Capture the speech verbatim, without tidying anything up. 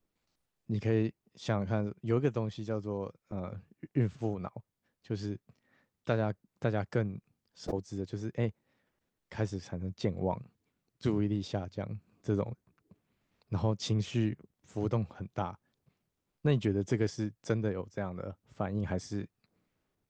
你可以想想看，有一个东西叫做呃孕妇脑，就是大家大家更熟知的，就是哎、欸、开始产生健忘、注意力下降这种，然后情绪浮动很大。那你觉得这个是真的有这样的反应，还是